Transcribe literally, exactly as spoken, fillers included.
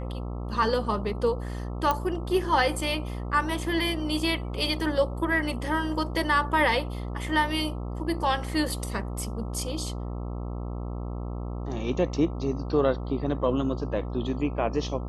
কি ভালো হবে। তো তখন কি হয় যে আমি আসলে নিজের এই যে তোর লক্ষ্যটা নির্ধারণ করতে না পারায় আসলে আমি খুবই কনফিউজড থাকছি, বুঝছিস? হ্যাঁ, এটা ঠিক। যেহেতু তোর আর কি এখানে প্রবলেম হচ্ছে, দেখ তুই যদি কাজে সফল